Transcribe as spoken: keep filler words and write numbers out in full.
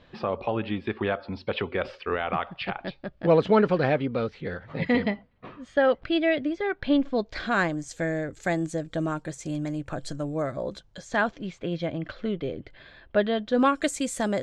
So apologies if we have some special guests throughout our chat. Well, it's wonderful to have you both here. Thank you. So, Peter, these are painful times for friends of democracy in many parts of the world, Southeast Asia included. But a democracy summit